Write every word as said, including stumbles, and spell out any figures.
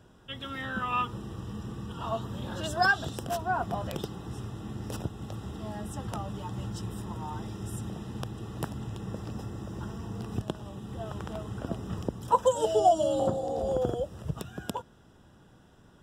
Take the mirror off. Oh, just rub it. Still rub. Oh, there she is. Yeah, it's like all damaged flies. Oh, go, go, go. Oh!